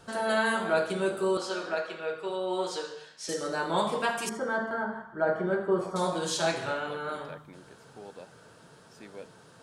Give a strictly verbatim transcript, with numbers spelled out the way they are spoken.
Voilà qui me cause, voilà qui me cause. C'est mon amant qui est parti ce matin. Voilà qui me cause tant de chagrin.